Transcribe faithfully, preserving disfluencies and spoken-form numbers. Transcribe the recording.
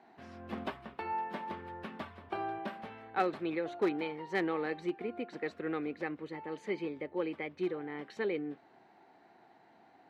Els millors cuiners, enòlegs i crítics gastronòmics han posat el segell de qualitat Girona excel·lent.